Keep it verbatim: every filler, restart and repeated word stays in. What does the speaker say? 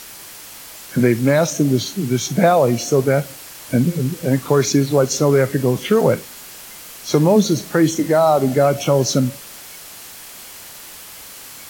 And they've massed in this, this valley so that, and, and, and of course the Israelites know they have to go through it. So Moses prays to God, and God tells him,